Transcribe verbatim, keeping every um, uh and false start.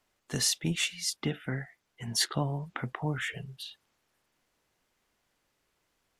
The species differ in skull proportions.